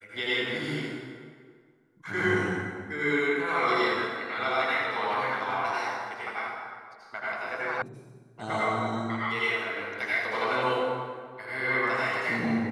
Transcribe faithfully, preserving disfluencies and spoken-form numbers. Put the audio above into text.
เย็นที่คือคือถ้าเราเรียนเราก็แต่งตัวให้มันร้อนได้เห็นปะแบบนั้นจะได้ก็เย็นแต่งตัวแล้วลงเออจะใส่แค่